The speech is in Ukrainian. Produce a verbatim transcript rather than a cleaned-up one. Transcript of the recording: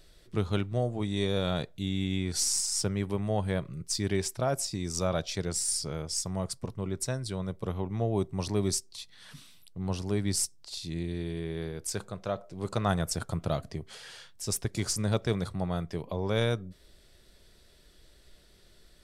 пригальмовує і самі вимоги цієї реєстрації зараз через саму експортну ліцензію, вони пригальмовують можливість можливість цих контрактів, виконання цих контрактів. Це з таких з негативних моментів, але